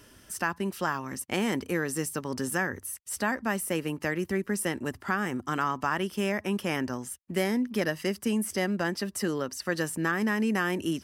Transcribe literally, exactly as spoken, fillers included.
stopping flowers, and irresistible desserts. Start by saving thirty-three percent with Prime on all body care and candles. Then get a fifteen stem bunch of tulips for just nine ninety-nine each